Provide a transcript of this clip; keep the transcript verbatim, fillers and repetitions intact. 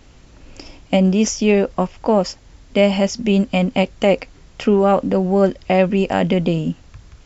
And this year, of course, there has been an attack throughout the world every other day.